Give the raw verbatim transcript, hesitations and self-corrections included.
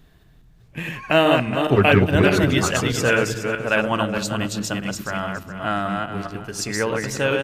Um, uh, another previous episode that I want to just mention something from um, was the serial episode.